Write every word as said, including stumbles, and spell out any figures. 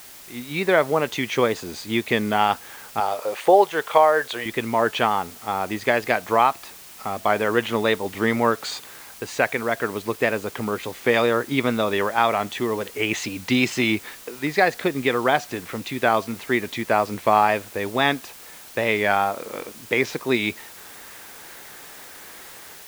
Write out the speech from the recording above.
you either have one of two choices. You can uh, uh, fold your cards, or you can march on. Uh, these guys got dropped uh, by their original label, DreamWorks. The second record was looked at as a commercial failure, even though they were out on tour with A C D C. These guys couldn't get arrested from two thousand three to two thousand five. They went, they uh, basically